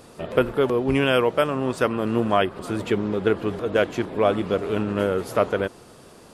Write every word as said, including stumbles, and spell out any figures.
Pentru că Uniunea Europeană nu înseamnă numai, să zicem, dreptul de a circula liber în statele